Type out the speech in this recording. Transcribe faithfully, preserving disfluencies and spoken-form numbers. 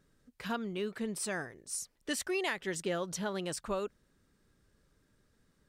come new concerns. The Screen Actors Guild telling us, quote,